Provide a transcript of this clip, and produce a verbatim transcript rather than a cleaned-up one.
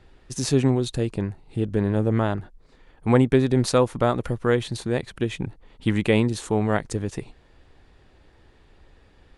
His decision was taken. He had been another man, and when he busied himself about the preparations for the expedition, he regained his former activity.